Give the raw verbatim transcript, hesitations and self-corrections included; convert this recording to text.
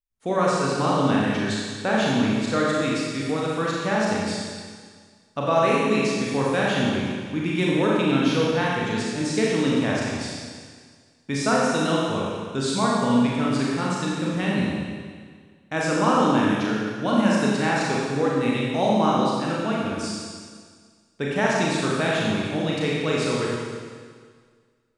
For us as model managers, Fashion Week starts weeks before the first castings. About eight weeks before Fashion Week, we begin working on show packages and scheduling castings. Besides the notebook, the smartphone becomes a constant companion. As a model manager, one has the task of coordinating all models and appointments. The castings for Fashion Week only take place over